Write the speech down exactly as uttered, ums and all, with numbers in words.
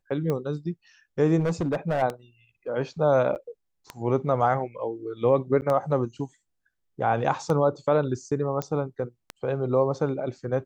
حلمي والناس دي، هي دي الناس اللي احنا يعني عشنا طفولتنا معاهم، او اللي هو كبرنا واحنا بنشوف يعني احسن وقت فعلا للسينما مثلا كان، فاهم اللي هو مثلا الالفينات